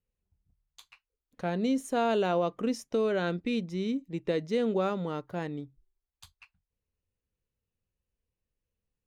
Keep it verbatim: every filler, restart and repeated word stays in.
Kanisa la Wakristo la Mpiji litajengwa mwakani.